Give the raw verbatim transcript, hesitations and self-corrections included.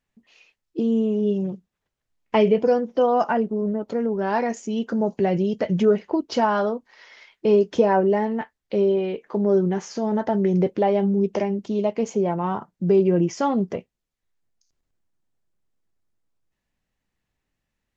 Y hay de pronto algún otro lugar así como playita. Yo he escuchado eh, que hablan eh, como de una zona también de playa muy tranquila que se llama Bello Horizonte.